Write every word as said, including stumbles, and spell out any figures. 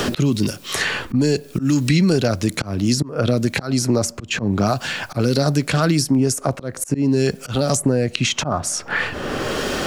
trudne. My lubimy radykalizm, radykalizm nas pociąga, ale radykalizm jest atrakcyjny raz na jakiś czas.